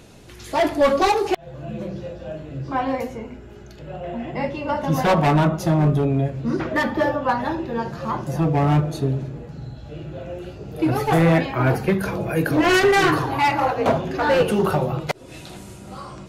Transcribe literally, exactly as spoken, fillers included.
ভাই প্রথম ভালো হয়েছে। এটা কি কথা বল? সব বানাচ্ছে আমার জন্য। না তুই তো বানা, তোরা খা। সব বানাচ্ছে। আজকে আজকে খাওয়াই খাওয়া। না না হ্যাঁ খাবে। খাবে। চু খাওয়া।